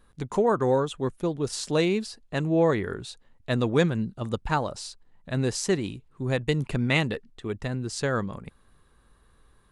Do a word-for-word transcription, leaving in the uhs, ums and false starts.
The corridors were filled with slaves and warriors, and the women of the palace, and the city who had been commanded to attend the ceremony.